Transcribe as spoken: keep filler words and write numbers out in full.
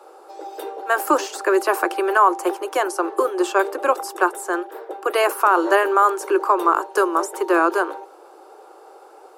Men först ska vi träffa kriminaltekniken som undersökte brottsplatsen på det fall där en man skulle komma att dömas till döden.